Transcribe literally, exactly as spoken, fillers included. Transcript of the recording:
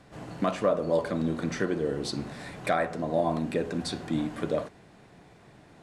Much rather welcome new contributors and guide them along and get them to be productive.